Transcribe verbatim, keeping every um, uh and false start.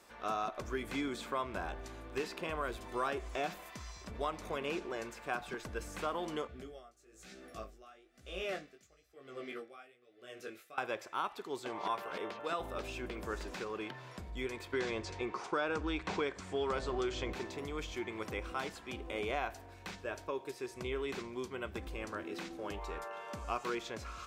uh, of reviews from that. This camera's bright f one point eight lens captures the subtle nu nuances of light, and the twenty-four millimeter wide-angle lens and five X optical zoom offer a wealth of shooting versatility. You can experience incredibly quick, full-resolution, continuous shooting with a high-speed A F that focuses nearly the movement of the camera is pointed. Operation is